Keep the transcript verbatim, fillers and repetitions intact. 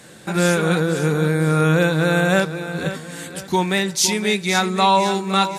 تكمل چی میگی اللهم